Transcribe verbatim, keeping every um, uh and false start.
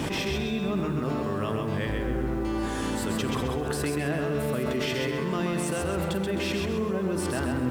sheen on another brown hair. Such a coaxing elf, I had to shake myself to make sure I was standing.